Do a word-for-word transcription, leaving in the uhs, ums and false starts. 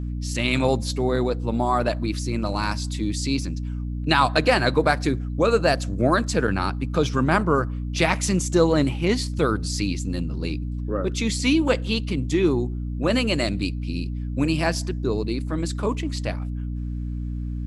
Same old story with Lamar that we've seen the last two seasons. Now, again, I go back to whether that's warranted or not, because remember, Jackson's still in his third season in the league. Right. But you see what he can do winning an M V P when he has stability from his coaching staff.